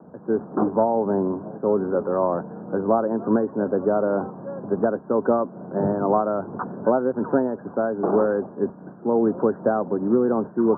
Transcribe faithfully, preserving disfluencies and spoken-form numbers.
This evolving soldiers that there are, there's a lot of information that they've got to they've got to soak up, and a lot of a lot of different training exercises where it's, it's slowly pushed out, but you really don't see what